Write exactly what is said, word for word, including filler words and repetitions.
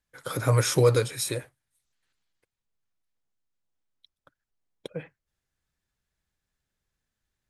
和他们说的这些。对。